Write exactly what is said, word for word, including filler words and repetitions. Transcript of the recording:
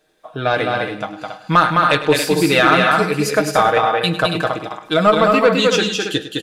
la rendita, ma, ma è possibile anche riscattare in capitale. La normativa dice che